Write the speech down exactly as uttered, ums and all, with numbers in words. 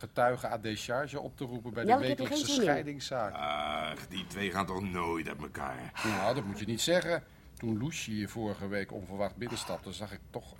getuige à décharge op te roepen bij ja, de wekelijkse scheidingszaak. Ach, die twee gaan toch nooit uit elkaar? Nou, dat moet je niet zeggen. Toen Loesje hier vorige week onverwacht binnenstapte, zag ik toch